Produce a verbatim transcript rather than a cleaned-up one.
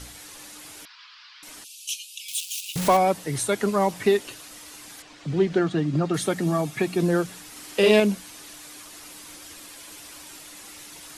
Five, a second round pick. I believe there's another second round pick in there. And